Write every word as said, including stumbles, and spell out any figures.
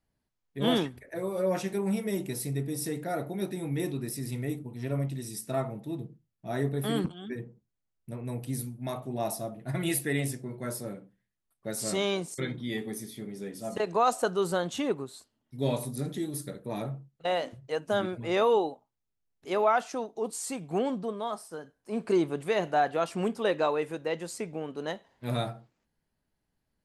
Eu achei, Hum, que- eu, eu achei que era um remake, assim, daí pensei, cara, como eu tenho medo desses remakes, porque geralmente eles estragam tudo, aí eu preferi não uhum. ver. Não, não quis macular, sabe? A minha experiência com, com essa, com essa Sim, sim. franquia, com esses filmes aí, sabe? Você gosta dos antigos? Gosto dos antigos, cara, claro. É, eu também. Eu, eu acho o segundo, nossa, incrível, de verdade. Eu acho muito legal o Evil Dead o segundo, né? Aham.